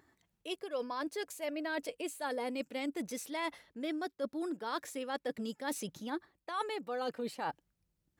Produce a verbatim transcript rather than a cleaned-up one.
इक रोमांचक सेमिनार च हिस्सा लैने परैंत्त जिसलै में म्हत्तवपूर्ण गाह्क सेवा तकनीकां सिक्खियां तां में बड़ा खुश हा।